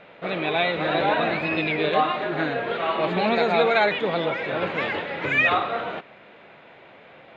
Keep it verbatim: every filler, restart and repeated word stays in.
মানে মেলায় মেলায় দোকান দিচ্ছেন টেডি বিয়ারে, হ্যাঁ মনে হচ্ছে আরেকটু ভালো লাগছে অবশ্যই।